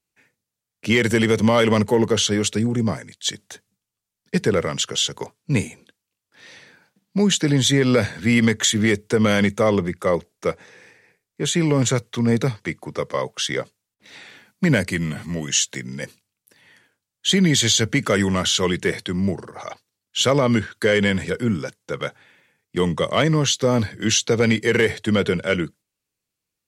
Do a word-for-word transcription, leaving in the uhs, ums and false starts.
Kiertelivät maailman kolkassa, josta juuri mainitsit. Etelä-Ranskassako? Niin. Muistelin siellä viimeksi viettämääni talvikautta ja silloin sattuneita pikkutapauksia. Minäkin muistin ne. Sinisessä pikajunassa oli tehty murha, salamyhkäinen ja yllättävä, jonka ainoastaan ystäväni erehtymätön äly